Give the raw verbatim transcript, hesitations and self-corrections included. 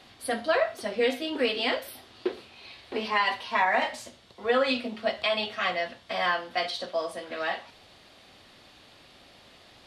simpler. So here's the ingredients. We have carrots. Really, you can put any kind of um, vegetables into it.